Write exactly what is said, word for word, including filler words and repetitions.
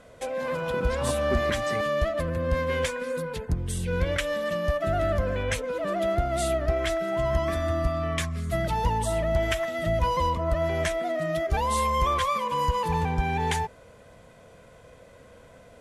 偵查不点睛。